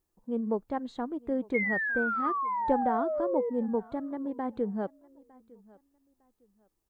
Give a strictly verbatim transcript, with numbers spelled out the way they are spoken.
một nghìn một trăm sáu mươi tư trường hợp T H, trong đó có một nghìn một trăm năm mươi ba trường hợp